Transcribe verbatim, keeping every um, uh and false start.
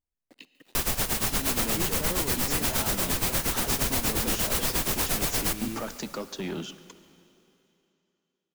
Practical to use.